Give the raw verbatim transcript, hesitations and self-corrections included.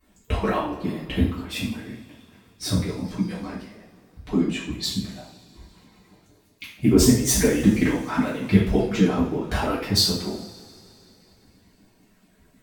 돌아오게 될 것임을 성경은 분명하게 보여주고 있습니다. 이것은 이스라엘이 비록 하나님께 범죄하고 타락했어도